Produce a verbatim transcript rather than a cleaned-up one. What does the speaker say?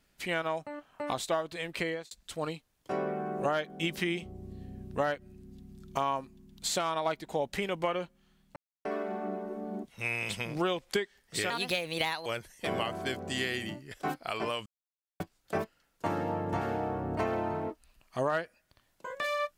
piano. I'll start with the M K S twenty, right? E P, right? Um, sound I like to call peanut butter. Mm-hmm. Real thick. Yeah, sound. You gave me that one in my fifty eighty. I love it. All right.